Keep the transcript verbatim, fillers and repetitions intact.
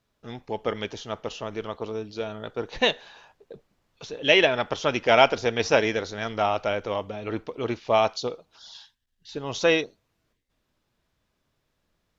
Non può permettersi una persona di dire una cosa del genere, perché se- lei è una persona di carattere, si è messa a ridere, se n'è andata, ha detto vabbè, lo, rip- lo rifaccio. Se non sei...